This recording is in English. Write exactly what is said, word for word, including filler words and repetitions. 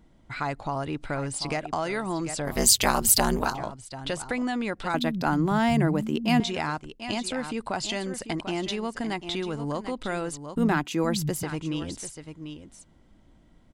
High-quality pros High to get all your home service jobs done well. Jobs done Just well. Bring them your project online or with the Angie app, the Angie answer, app a few questions, a few and questions, Angie will connect Angie you with local pros who match your specific match needs. Your specific needs.